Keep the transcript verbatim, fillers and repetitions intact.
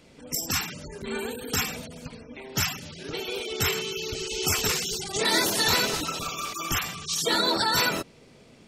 Dress up, show up.